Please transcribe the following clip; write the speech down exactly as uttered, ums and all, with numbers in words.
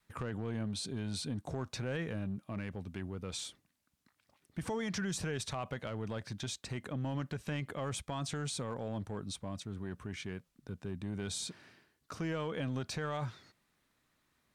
Craig Williams is in court today and unable to be with us. Before we introduce today's topic, I would like to just take a moment to thank our sponsors, our all-important sponsors. We appreciate that they do this. Clio and Litera.